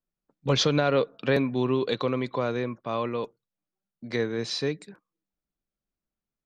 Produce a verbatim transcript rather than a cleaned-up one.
Bolsonaroren buru ekonomikoa den Paolo Guedesek